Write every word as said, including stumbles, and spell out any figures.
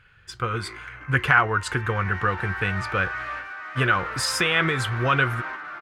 I suppose the cowards could go under broken things, but you know, Sam is one of